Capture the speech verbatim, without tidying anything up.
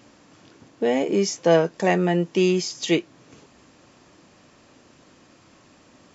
where is the Clementi Street